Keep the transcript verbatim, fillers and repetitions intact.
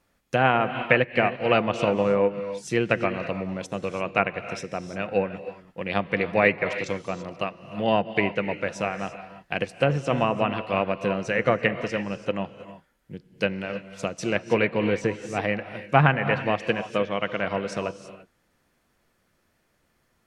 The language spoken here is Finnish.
Tämä pelkkä olemassaolo jo siltä kannalta mun mielestä on todella tärkeää, että se tämmöinen on. On ihan pelin vaikeustason kannalta. Mua piitemapesänä ärsyttää se sama vanha kaava, että on se eka kenttä semmoinen, että no nyt sait sille kolikollisi vähän, vähän edes vastinetta, jos Arcaden hallissa olet